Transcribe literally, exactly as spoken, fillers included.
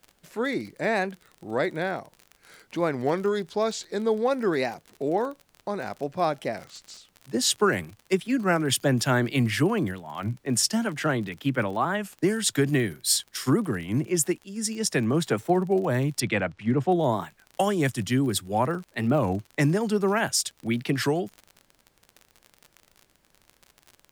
free and right now. Join Wondery Plus in the Wondery app or on Apple Podcasts. This spring, if you'd rather spend time enjoying your lawn instead of trying to keep it alive, there's good news. TruGreen is the easiest and most affordable way to get a beautiful lawn. All you have to do is water and mow, and they'll do the rest. Weed control,